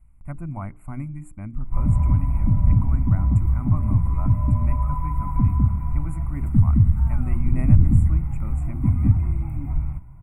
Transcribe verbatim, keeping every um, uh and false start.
Captain White, finding these men, proposed joining him and going round to Ambamavola to make up a company. It was agreed upon, and they unanimously chose him commander.